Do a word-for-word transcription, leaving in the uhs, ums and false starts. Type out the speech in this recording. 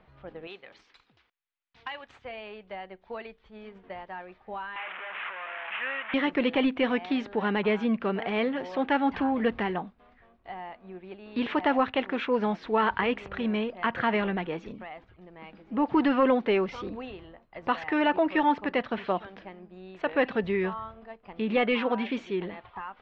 for the readers. I wowould say that the qualities that are required for... Je dirais que les qualités requises pour un magazine comme Elle sont avant tout le talent. Il faut avoir quelque chose en soi à exprimer à travers le magazine. Beaucoup de volonté aussi, parce que la concurrence peut être forte, ça peut être dur, il y a des jours difficiles,